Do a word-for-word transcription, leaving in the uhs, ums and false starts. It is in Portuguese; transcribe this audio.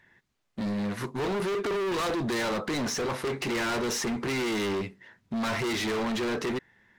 É, vamos ver pelo lado dela. Pensa, ela foi criada sempre numa região onde ela teve